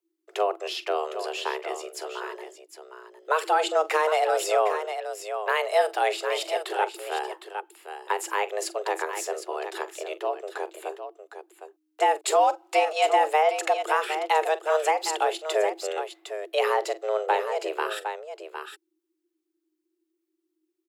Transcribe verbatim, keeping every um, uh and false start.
Todbestimmt, so scheint er sie zu mahnen. Macht euch nur keine Illusion. Nein, irrt euch nicht, ihr Tröpfe. Als eigenes Untergangssymbol tragt ihr die Totenköpfe. Der Tod, den ihr der Welt gebracht, er wird nun selbst euch töten. Ihr haltet nun bei mir die Wacht.